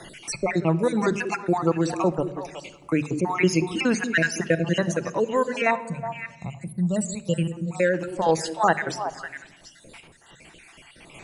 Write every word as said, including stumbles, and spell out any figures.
spreading a rumor that the border was open. Greek authorities accused Amsterdamans of overreacting and investigating where the false flags.